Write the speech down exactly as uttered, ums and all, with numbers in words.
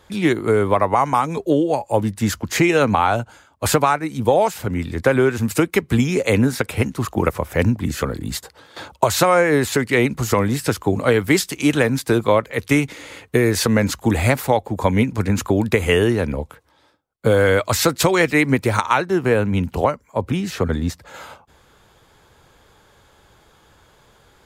øh, hvor der var mange ord, og vi diskuterede meget. Og så var det i vores familie, der lød det som, hvis du ikke kan blive andet, så kan du sgu da for fanden blive journalist. Og så øh, søgte jeg ind på journalisterskolen, og jeg vidste et eller andet sted godt, at det, øh, som man skulle have for at kunne komme ind på den skole, det havde jeg nok. Øh, og så tog jeg det, men det har aldrig været min drøm at blive journalist.